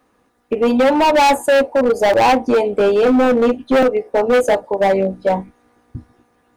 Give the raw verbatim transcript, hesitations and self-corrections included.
ibinyoma ba sekuruza bagendeyemo nibyo bikomeza kubayobya